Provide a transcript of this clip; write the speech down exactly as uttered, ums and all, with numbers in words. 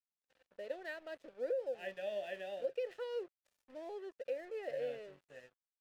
They don't have much room. I know, I know. Look at how small this area yeah, is. It's insane.